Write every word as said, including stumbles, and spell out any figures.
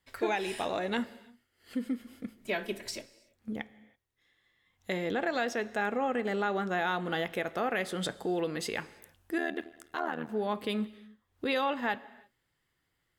välipaloina. Joo, kiitoksia. Ja. Lorelai soittaa Roorille lauantai-aamuna ja kertoo reissunsa kuulumisia. Good, a lot of walking. We all had